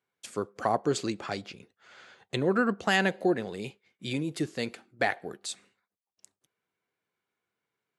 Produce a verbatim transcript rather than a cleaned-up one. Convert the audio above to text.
for proper sleep hygiene. In order to plan accordingly, you need to think backwards.